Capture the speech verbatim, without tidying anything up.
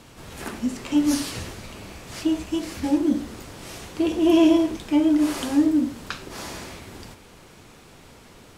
It's kind of, it's, it's funny. It's kind of funny.